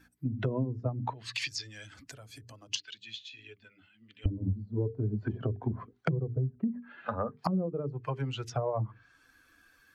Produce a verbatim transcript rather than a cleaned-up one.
Do zamku w Kwidzynie trafi ponad czterdzieści jeden milionów złotych ze środków europejskich, Aha. ale od razu powiem, że cała